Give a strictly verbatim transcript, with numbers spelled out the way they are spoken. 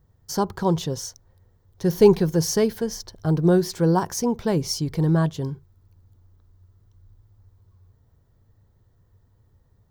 subconscious, to think of the safest and most relaxing place you can imagine.